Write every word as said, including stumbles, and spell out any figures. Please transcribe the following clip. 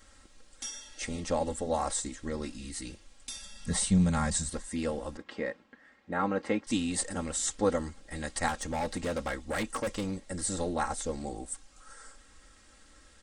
Change all the velocities, really easy. This humanizes the feel of the kit. Now I'm going to take these and I'm going to split them and attach them all together by right-clicking, and this is a lasso move.